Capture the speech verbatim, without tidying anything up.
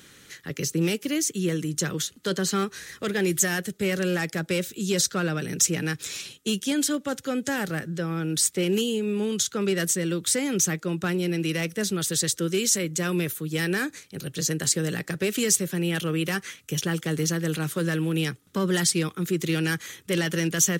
aquest dimecres i el dijous. Tot això organitzat per la CAPEF i Escola Valenciana. I qui ens ho pot contar? Doncs tenim uns convidats de luxe, ens acompanyen en directe als nostres estudis Jaume Fullana, en representació de la CAPEF, i Estefania Rovira, que és l'alcaldessa del Ràfol d'Almúnia, població anfitriona de la trenta-set